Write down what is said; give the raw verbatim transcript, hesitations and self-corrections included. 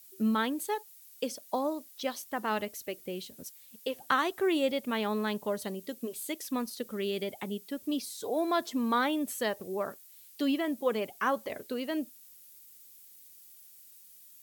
mindset is all just about expectations. If I created my online course and it took me six months to create it, and it took me so much mindset work to even put it out there, to even